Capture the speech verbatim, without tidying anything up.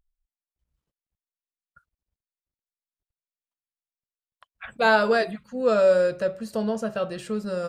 Bah ouais, du coup, euh, t'as plus tendance à faire des choses euh,